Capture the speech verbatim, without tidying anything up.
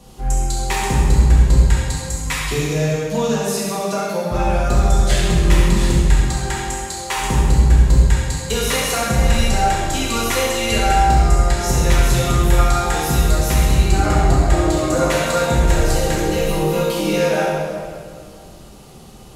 Queria eu pudesse voltar como era antes. Eu sei saber que você dirá. Será se eu não vá, você vai se ligar. Nada vai me trazer, devolver o que era.